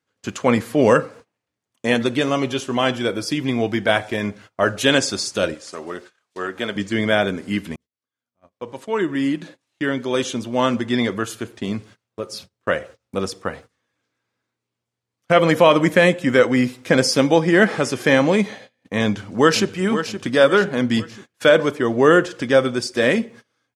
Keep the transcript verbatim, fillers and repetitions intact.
to twenty-four. And again, let me just remind you that this evening we'll be back in our Genesis study. So we're, we're going to be doing that in the evening. But before we read here in Galatians one, beginning at verse fifteen, let's pray. Let us pray. Heavenly Father, we thank you that we can assemble here as a family and worship you worship together worship, and be worship. fed with your word together this day.